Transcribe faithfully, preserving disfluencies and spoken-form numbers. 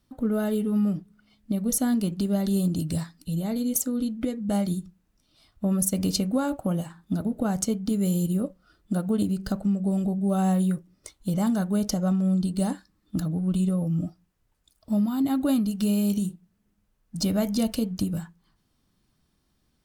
ku lwali lumu ne gusanga eddiba ly'endiga eryali lisuuliddwa ebbali. Omusege kye gwakola nga gukwata eddiba eryo nga gulibikka ku mugongo gwalyo era nga gwetaba mu ndiga nga guwulira omwo. Omwana gw'endiga eri gye baggyako eddiba